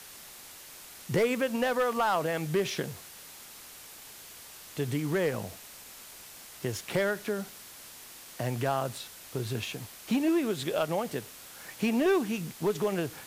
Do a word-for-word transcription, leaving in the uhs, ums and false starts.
David never allowed ambition to derail his character and God's position. He knew he was anointed. He knew he was going to